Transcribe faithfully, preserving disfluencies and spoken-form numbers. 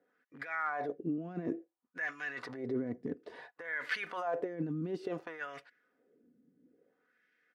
God wanted that money to be directed. There are people out there in the mission field